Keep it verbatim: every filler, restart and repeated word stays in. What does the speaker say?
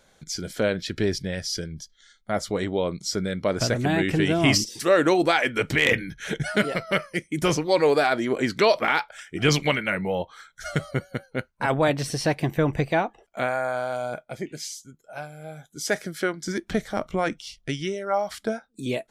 It's in a furniture business, and that's what he wants. And then by the but second Americans movie, aren't. He's thrown all that in the bin. Yeah. He doesn't want all that. He, he's got that. He doesn't want it no more. uh, where does the second film pick up? Uh, I think this, uh, the second film, does it pick up like a year after? Yeah.